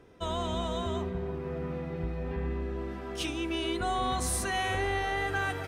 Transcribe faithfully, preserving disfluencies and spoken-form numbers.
君の背中